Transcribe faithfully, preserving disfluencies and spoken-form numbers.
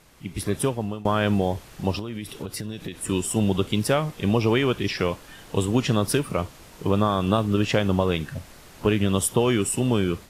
І після цього ми маємо можливість оцінити цю суму до кінця, і може виявити, що озвучена цифра, вона надзвичайно маленька, порівняно з тою сумою,